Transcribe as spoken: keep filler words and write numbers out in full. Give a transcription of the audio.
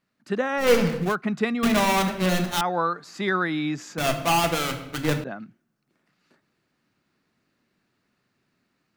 Today, we're continuing on in our series, uh, Father, Forgive Them.